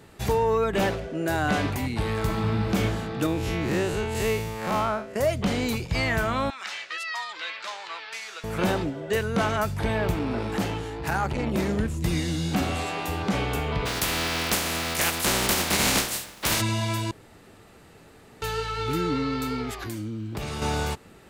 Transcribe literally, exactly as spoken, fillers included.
Bored at nine p m Don't you hesitate, carpe diem. It's only gonna be la creme de la creme. How can you refuse? Captain Pete Blues Cruise.